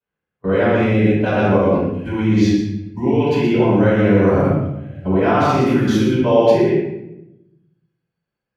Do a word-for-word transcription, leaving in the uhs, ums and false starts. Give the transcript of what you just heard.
Oriami Nanawan, who is royalty on Radio Row. And we asked him if he could volunteer.